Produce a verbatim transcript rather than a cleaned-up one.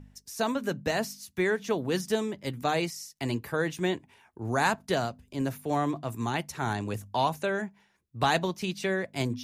some of the best spiritual wisdom, advice, and encouragement wrapped up in the form of my time with author, Bible teacher, and